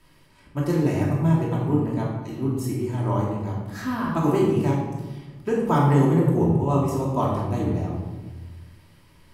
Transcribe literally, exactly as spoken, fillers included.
มันจะแหลมมากๆเป็นบางรุ่นนะครับไอ้รุ่นซีรีส์ห้าร้อยนะครับปรากฏว่าอย่างนี้ครับเรื่องความเร็วไม่ต้องห่วงเพราะว่าวิศวกรทำได้อยู่แล้ว